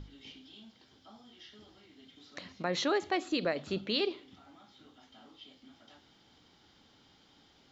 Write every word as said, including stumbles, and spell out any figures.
большое спасибо теперь